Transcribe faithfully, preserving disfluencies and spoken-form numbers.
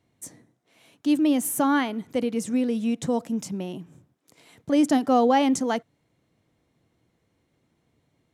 Give me a sign that it is really you talking to me. Please don't go away until I